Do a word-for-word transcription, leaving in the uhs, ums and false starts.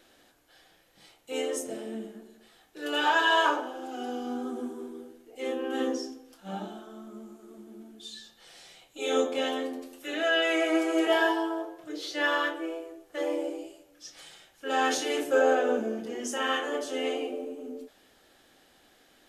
Is there love in this house? You can fill it up with shiny things, flashy fur, designer jeans.